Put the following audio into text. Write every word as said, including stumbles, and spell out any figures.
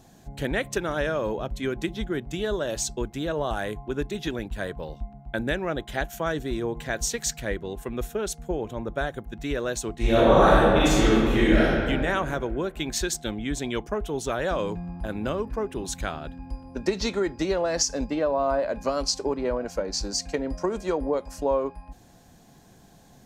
Connect an I O up to your DigiGrid D L S or D L I with a DigiLink cable, and then run a Cat five E or Cat six cable from the first port on the back of the D L S or D L I into your computer. You now have a working system using your Pro Tools I O and no Pro Tools card. The DigiGrid D L S and D L I advanced audio interfaces can improve your workflow